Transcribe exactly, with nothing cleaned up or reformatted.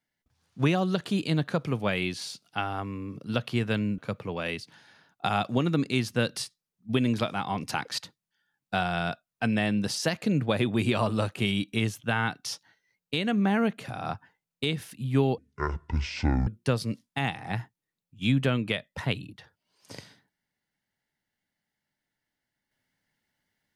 We are lucky in a couple of ways, um, luckier than a couple of ways. Uh, one of them is that winnings like that aren't taxed. Uh, and then the second way we are lucky is that in America, if your episode doesn't air, you don't get paid.